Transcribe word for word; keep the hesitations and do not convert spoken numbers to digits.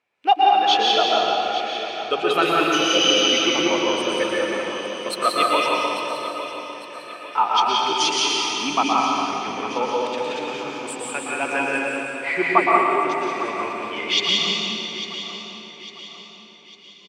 No, ale się udało. Dobrze znali ludzi i grupa organizacyjna. To sprawnie poszło. A czy tu się nie ma na to chciałbym posłuchać razem chyba nie coś takiego jeść.